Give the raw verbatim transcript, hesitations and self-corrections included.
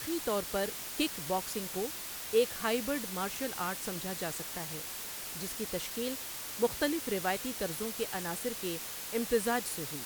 فطری طور پر kick boxing کو ایک ہائبرڈ مارشل آرٹ سمجھا جا سکتا ہے جس کی تشکیل مختلف روایتی طرزوں کے عناصر کے امتزاج سے ہوئی۔